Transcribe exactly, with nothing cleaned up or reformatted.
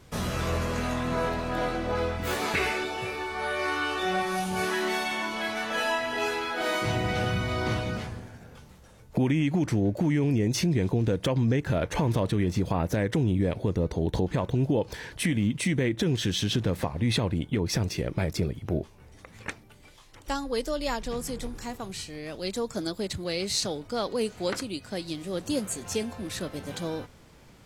鼓励雇主雇佣年轻员工的 JobMaker 创造就业计划在众议院获得投投票通过，距离具备正式实施的法律效力又向前迈进了一步。当维多利亚州最终开放时，维州可能会成为首个为国际旅客引入电子监控设备的州。